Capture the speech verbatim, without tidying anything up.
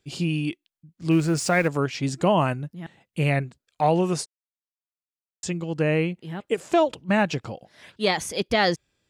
he loses sight of her. She's gone. Yeah. And all of the single day, yep. It felt magical. Yes, it does.